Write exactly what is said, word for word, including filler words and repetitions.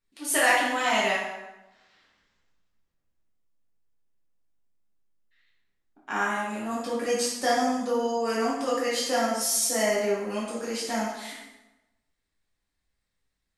Será que não era? Ai, eu não tô acreditando. Eu não tô acreditando, sério. Eu não tô acreditando.